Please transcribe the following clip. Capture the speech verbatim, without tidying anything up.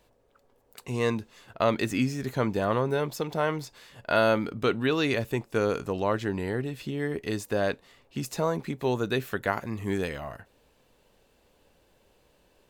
And um, it's easy to come down on them sometimes. Um, but really, I think the, the larger narrative here is that he's telling people that they've forgotten who they are.